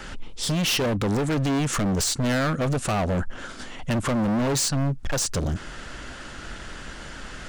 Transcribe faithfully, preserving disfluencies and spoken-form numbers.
He shall deliver thee from the snare of the fowler, and from the noisome pestilence.